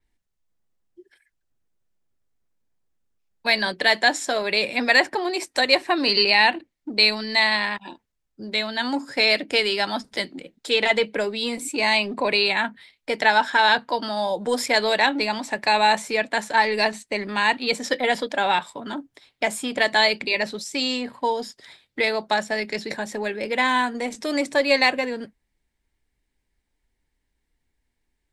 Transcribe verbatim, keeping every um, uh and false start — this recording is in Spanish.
Bueno, trata sobre, en verdad es como una historia familiar de una, de una mujer que digamos te- que era de provincia en Corea, que trabajaba como buceadora, digamos, sacaba ciertas algas del mar y ese su- era su trabajo, ¿no? Y así trataba de criar a sus hijos, luego pasa de que su hija se vuelve grande, es toda una historia larga de un...